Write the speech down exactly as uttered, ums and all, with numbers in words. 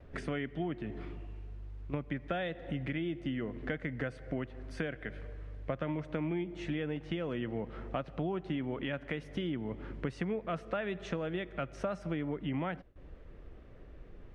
к своей плоти, но питает и греет ее, как и Господь, Церковь. Потому что мы члены тела Его, от плоти Его и от костей Его. Посему оставит человек отца своего и мать,